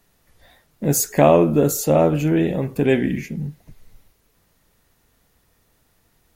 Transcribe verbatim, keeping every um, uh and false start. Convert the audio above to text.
Escalda surgery on television.